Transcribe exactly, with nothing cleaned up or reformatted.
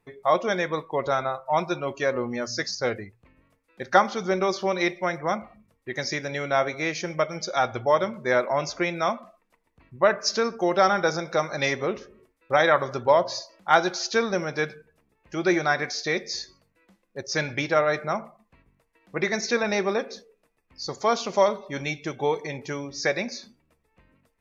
How to enable Cortana on the Nokia Lumia six thirty. It comes with Windows Phone eight point one. You can see the new navigation buttons at the bottom. They are on screen now. But still Cortana doesn't come enabled right out of the box, as it's still limited to the United States. It's in beta right now, but you can still enable it. So first of all, you need to go into settings.